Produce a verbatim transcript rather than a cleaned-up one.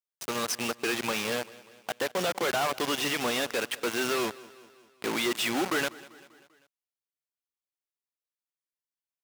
na segunda-feira de manhã. Até quando eu acordava todo dia de manhã, cara, tipo, às vezes eu, eu ia de Uber, né?